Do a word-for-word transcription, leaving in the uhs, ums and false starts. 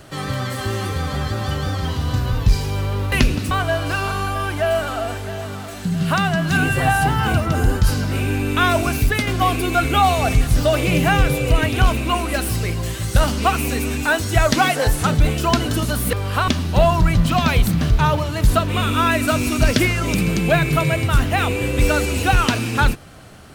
Hallelujah. Hallelujah. I will sing unto the Lord, for he has triumphed gloriously. The horses and their riders have been thrown into the sea. Oh, rejoice. I will lift up my eyes up to the hills, where cometh my help, because God has